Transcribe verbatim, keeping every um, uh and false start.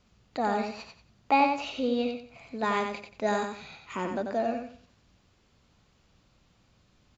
Does Betty like the hamburger?